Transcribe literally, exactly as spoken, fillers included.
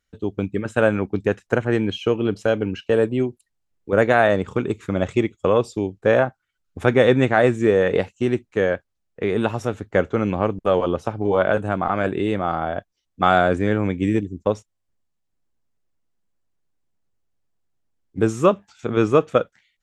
وكنت مثلا وكنت هتترفدي من الشغل بسبب المشكله دي و... وراجعه يعني خلقك في مناخيرك خلاص وبتاع، وفجاه ابنك عايز ي- يحكي لك آه، ايه اللي حصل في الكرتون النهارده، ولا صاحبه ادهم عمل ايه مع مع زميلهم الجديد اللي في الفصل. بالظبط ف- بالظبط.